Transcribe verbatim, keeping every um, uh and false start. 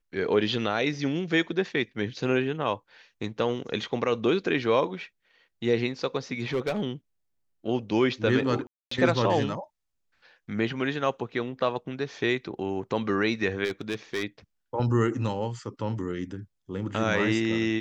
eh, originais e um veio com defeito, mesmo sendo original. Então, eles compraram dois ou três jogos e a gente só conseguia jogar um. Ou dois também. Mesmo, O- Acho que era mesmo só um. original? Mesmo original, porque um tava com defeito. O Tomb Raider veio com defeito. Tomb Raider. Nossa, Tomb Raider. Lembro demais, cara. Aí